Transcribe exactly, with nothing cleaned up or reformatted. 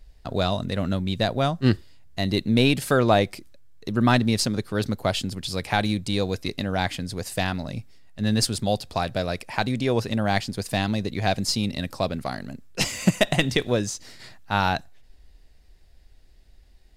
well, and they don't know me that well. Mm. And it made for like, it reminded me of some of the charisma questions, which is like, how do you deal with the interactions with family? And then this was multiplied by like, how do you deal with interactions with family that you haven't seen in a club environment? And it was, uh,